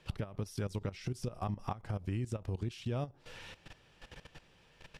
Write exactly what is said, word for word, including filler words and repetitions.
gab es ja sogar Schüsse am A K W Saporischschja.